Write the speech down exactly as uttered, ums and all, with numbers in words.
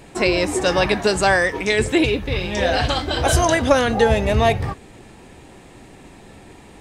taste of like a dessert. Here's the E P. Yeah. That's what we plan on doing, and like